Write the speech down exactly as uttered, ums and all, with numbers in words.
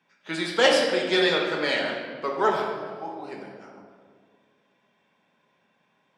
Because he's basically giving a command, but we're like, wait a minute.